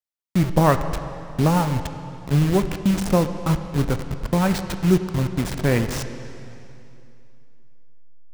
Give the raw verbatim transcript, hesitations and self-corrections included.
He barked loud and woke himself up with a surprised look on his face.